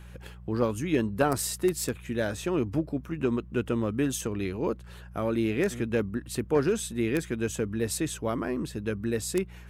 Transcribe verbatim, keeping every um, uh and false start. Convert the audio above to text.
aujourd'hui, il y a une densité de circulation, il y a beaucoup plus d'automobiles sur les routes. Alors, les risques de... C'est pas juste des risques de se blesser soi-même, c'est de blesser